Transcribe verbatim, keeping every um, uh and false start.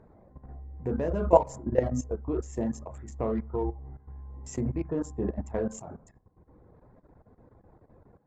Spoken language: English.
The Battle Box lends a good sense of historical significance to the entire site.